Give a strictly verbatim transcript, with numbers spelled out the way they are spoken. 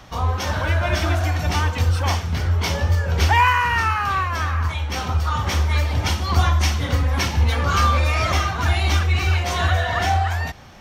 What you gotta do is give it the magic chop.